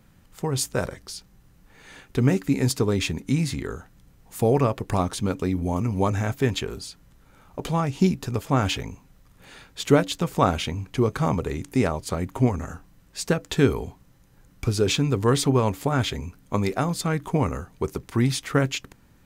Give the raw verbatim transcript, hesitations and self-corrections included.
For aesthetics. To make the installation easier, fold up approximately one and one-half inches. Apply heat to the flashing. Stretch the flashing to accommodate the outside corner. Step two. Position the VersaWeld flashing on the outside corner with the pre-stretched